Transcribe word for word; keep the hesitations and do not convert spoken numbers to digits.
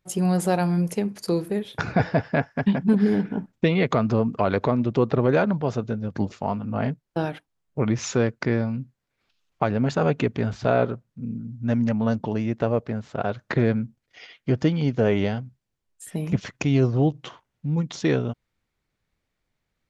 Tinha um azar ao mesmo tempo, estou a ver? Sim, é quando, olha, quando estou a trabalhar não posso atender o telefone, não é? Claro. Por isso é que, olha, mas estava aqui a pensar, hum, na minha melancolia, estava a pensar que eu tenho a ideia que Sim. fiquei adulto muito cedo.